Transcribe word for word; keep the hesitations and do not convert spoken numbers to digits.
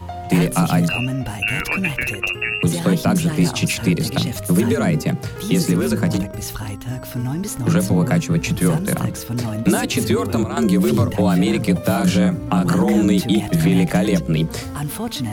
четыре а один. Тут стоит также тысяча четыреста. Выбирайте, если вы захотите уже повыкачивать четвертый ранг. На четвертом ранге выбор у Америки также огромный и великолепный.